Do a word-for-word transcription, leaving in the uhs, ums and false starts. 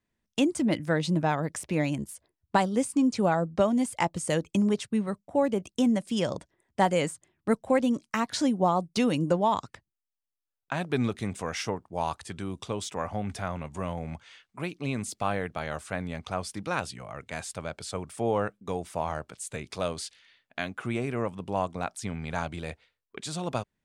intimate version of our experience by listening to our bonus episode in which we recorded in the field, that is, recording actually while doing the walk. I had been looking for a short walk to do close to our hometown of Rome, greatly inspired by our friend Jan Klaus de Blasio, our guest of episode four, Go Far But Stay Close, and creator of the blog Latium Mirabile, which is all about